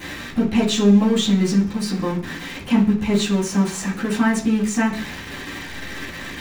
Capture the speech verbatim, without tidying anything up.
Perpetual motion is impossible. Can perpetual self-sacrifice be exact?